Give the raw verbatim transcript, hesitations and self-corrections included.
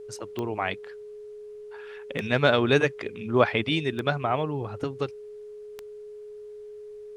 حسب دوره معاك. انما اولادك الوحيدين اللي مهما عملوا هتفضل